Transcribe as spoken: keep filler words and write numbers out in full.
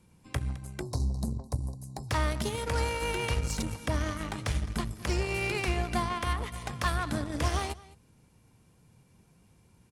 I can't wait to fly. I feel that I'm alive.